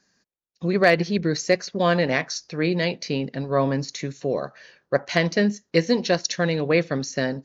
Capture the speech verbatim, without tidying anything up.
We read Hebrews six one and Acts three nineteen and Romans two four. Repentance isn't just turning away from sin,